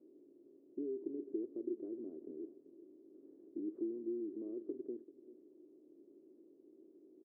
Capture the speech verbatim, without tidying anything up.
E eu comecei a fabricar as máquinas. E fui um dos maiores fabricantes.